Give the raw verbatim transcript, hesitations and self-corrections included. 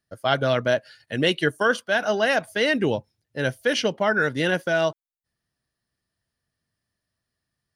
a five dollar bet, and make your first bet a layup. FanDuel, an official partner of the N F L.